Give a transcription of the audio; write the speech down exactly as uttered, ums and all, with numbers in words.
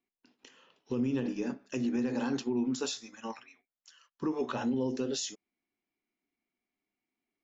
La mineria allibera grans volums de sediment al riu, provocant l'alteració.